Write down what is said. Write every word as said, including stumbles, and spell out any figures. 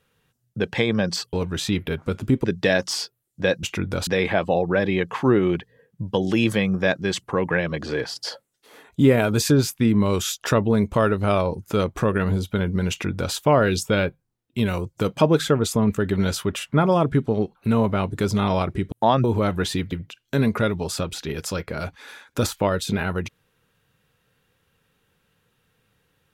the payments will have received it, but the people, the debts that they have already accrued, believing that this program exists. Yeah, this is the most troubling part of how the program has been administered thus far, is that, you know, the public service loan forgiveness, which not a lot of people know about because not a lot of people on who have received an incredible subsidy. It's like a, thus far, it's an average